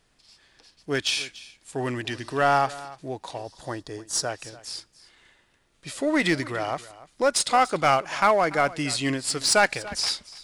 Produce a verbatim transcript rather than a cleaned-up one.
which for when we do the graph, we'll call zero point eight seconds. Before we do the graph, let's talk about how I got these units of seconds.